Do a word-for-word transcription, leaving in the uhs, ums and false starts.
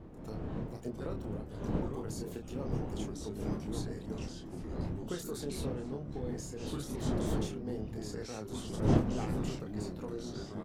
la temperatura oppure se effettivamente c'è un problema più serio. Questo sensore non può essere sostituito facilmente se il radio supera il lancio perché si trova in